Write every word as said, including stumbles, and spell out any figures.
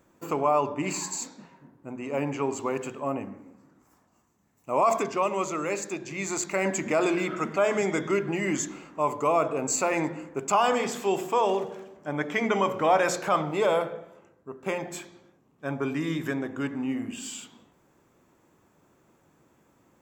the wild beasts, and the angels waited on him. Now after John was arrested, Jesus came to Galilee proclaiming the good news of God and saying, "The time is fulfilled and the kingdom of God has come near. Repent and believe in the good news."